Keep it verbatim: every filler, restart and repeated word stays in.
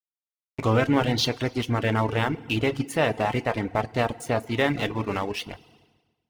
Gobernuaren sekretismoaren aurrean, irekitzea eta herritarren parte-hartzea ziren helburu nagusiak.